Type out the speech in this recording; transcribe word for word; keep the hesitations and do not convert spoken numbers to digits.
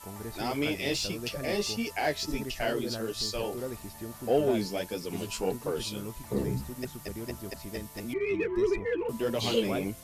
I mean, and she and she actually carries herself always like as a mature person. You're the hunting.